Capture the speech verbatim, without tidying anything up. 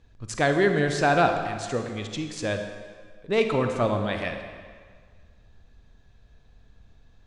But Skrymir sat up and, stroking his cheek, said, "An acorn fell on my head."